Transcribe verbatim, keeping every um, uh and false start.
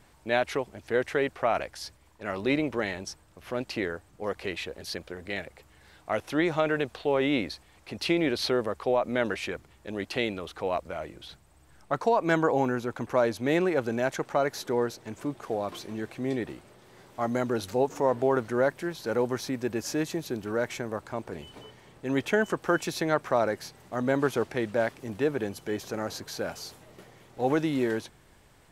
natural, and fair trade products in our leading brands of Frontier, Orcacia, and Simply Organic. Our three hundred employees continue to serve our co-op membership and retain those co-op values. Our co-op member owners are comprised mainly of the natural product stores and food co-ops in your community. Our members vote for our board of directors that oversee the decisions and direction of our company. In return for purchasing our products, our members are paid back in dividends based on our success. Over the years,